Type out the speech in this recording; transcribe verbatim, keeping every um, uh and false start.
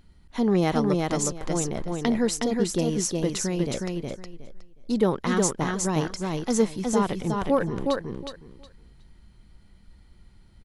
Henrietta, Henrietta looked disappointed, and her steady, and her steady gaze, gaze betrayed, betrayed it. it. You don't you ask, don't that, ask right, that right, as if you as thought if you it thought important. important.